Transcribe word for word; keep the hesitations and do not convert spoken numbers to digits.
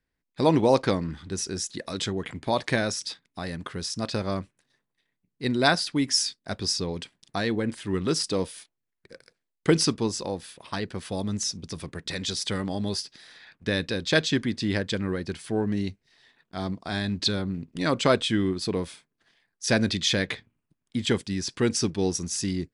Hello and welcome. This is the Ultra Working Podcast. I am Chris Natterer. In last week's episode, I went through a list of principles of high performance, a bit of a pretentious term almost, that uh, ChatGPT had generated for me, um, and um, you know, try to sort of sanity check each of these principles and see